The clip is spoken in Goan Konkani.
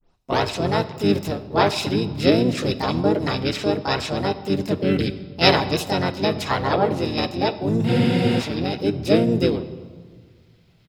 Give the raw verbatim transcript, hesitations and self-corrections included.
पार्श्वनाथ तीर्थ वा श्री जैन श्वेतांबर नागेश्वर पार्श्वनाथ तीर्थ पेढी हे राजस्थानातल्या झालावाड जिल्ह्यातल्या उन्हे एक जैन देऊळ.